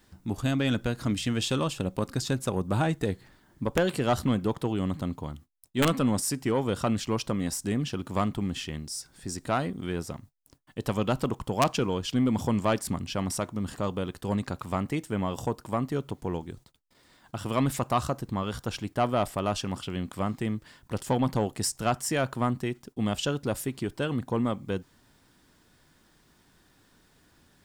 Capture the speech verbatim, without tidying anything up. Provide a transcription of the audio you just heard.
ברוכים הבאים לפרק חמישים ושלוש של הפודקאסט של צרות בהייטק. בפרק אירחנו את דוקטור יונתן כהן. יונתן הוא ה-סי טי או ואחד משלושת המייסדים של Quantum Machines, פיזיקאי ויזם. את עבודת הדוקטורט שלו השלים במכון ויצמן, שם עסק במחקר באלקטרוניקה קוונטית ומערכות קוונטיות טופולוגיות. החברה מפתחת את מערכת השליטה וההפעלה של מחשבים קוונטיים, פלטפורמת האורקסטרציה הקוונטית, ומאפשרת להפיק יותר מכל מעבד.